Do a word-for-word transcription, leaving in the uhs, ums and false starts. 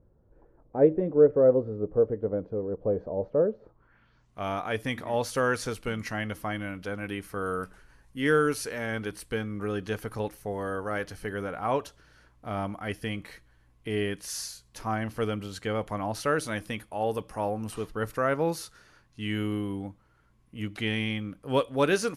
I think Rift Rivals is the perfect event to replace All-Stars. Uh, I think All-Stars has been trying to find an identity for years, and it's been really difficult for Riot to figure that out. Um, I think it's time for them to just give up on All-Stars, and I think all the problems with Rift Rivals, you you gain... What what isn't